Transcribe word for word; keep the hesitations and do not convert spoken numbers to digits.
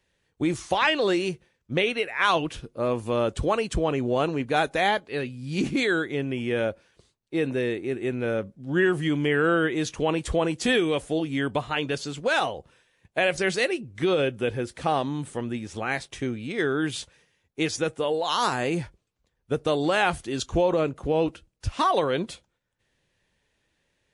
We've finally made it out of uh, twenty twenty-one. We've got that a year in the uh, in the in, in the rearview mirror. Is twenty twenty-two, a full year behind us as well. And if there's any good that has come from these last two years, it's that the lie that the left is quote unquote tolerant